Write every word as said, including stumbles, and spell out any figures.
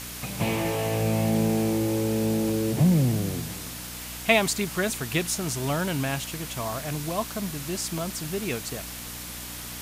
Hey, I'm Steve Prince for Gibson's Learn and Master Guitar, and welcome to this month's video tip.